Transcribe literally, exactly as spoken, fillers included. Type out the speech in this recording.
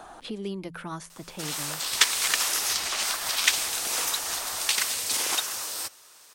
She leaned across the table.